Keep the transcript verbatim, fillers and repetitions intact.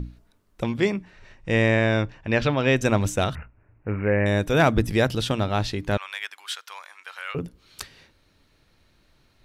אתה מבין? אני עכשיו מראה את זה למסך, ואתה יודע, בטביעת לשון הרע שאיתה לו נגד גרושתו אמבר הרד,